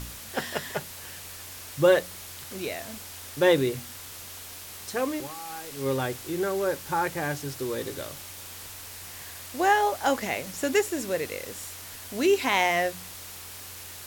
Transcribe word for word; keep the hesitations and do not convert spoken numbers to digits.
But yeah, baby, tell me why you were like, you know what, podcast is the way to go. Well, okay, so this is what it is. We have